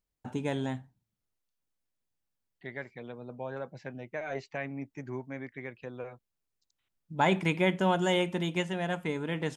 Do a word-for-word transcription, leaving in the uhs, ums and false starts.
बात ही कर लें। क्रिकेट खेल रहे हो मतलब बहुत ज्यादा पसंद है क्या? इस टाइम इतनी धूप में भी क्रिकेट खेल रहे हो? भाई क्रिकेट तो मतलब एक तरीके से मेरा फेवरेट